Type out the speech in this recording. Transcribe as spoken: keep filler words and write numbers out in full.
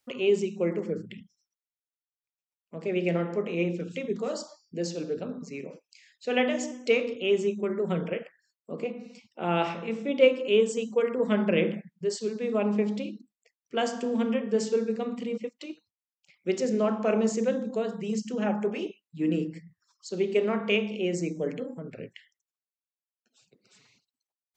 A is equal to fifty. Okay, we cannot put A fifty because this will become zero. So let us take A is equal to one hundred. Okay, uh, if we take A is equal to one hundred, this will be one hundred fifty plus two hundred, this will become three hundred fifty, which is not permissible because these two have to be unique. So we cannot take A is equal to one hundred.